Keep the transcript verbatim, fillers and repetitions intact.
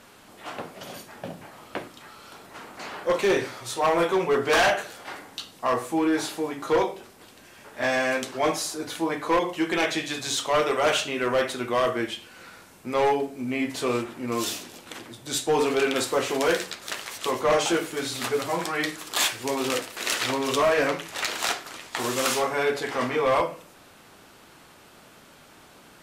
Okay, assalamu alaikum, we're back. Our food is fully cooked, and once it's fully cooked, you can actually just discard the ration eater right to the garbage. No need to, you know, dispose of it in a special way. So Kashif is a bit hungry, as well as, as well as I am. So we're going to go ahead and take our meal out.